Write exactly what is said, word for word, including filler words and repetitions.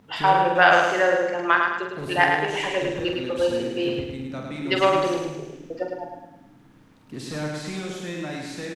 حر بقى وكده، وإذا كان معاك طفل لا أكيد حاجة بتجيب لغاية البيت، دي برضه